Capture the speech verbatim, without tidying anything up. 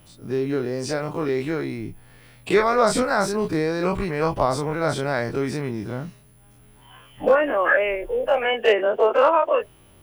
de violencia en los colegios. Y ¿qué evaluación hacen ustedes de los primeros pasos con relación a esto, viceministra? Bueno, eh, justamente nosotros